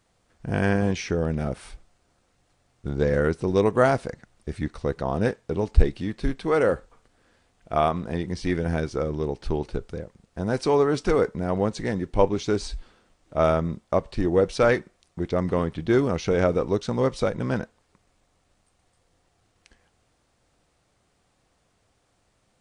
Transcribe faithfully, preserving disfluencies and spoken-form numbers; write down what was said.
And sure enough, there's the little graphic. If you click on it, it'll take you to Twitter. Um, and you can see even it has a little tooltip there. And that's all there is to it. Now, once again, you publish this um, up to your website, which I'm going to do, and I'll show you how that looks on the website in a minute.